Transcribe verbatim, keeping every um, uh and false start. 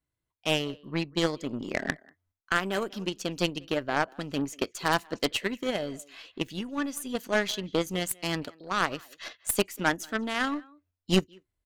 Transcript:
a rebuilding year. I know it can be tempting to give up when things get tough, but the truth is, if you want to see a flourishing business and life six months from now, you've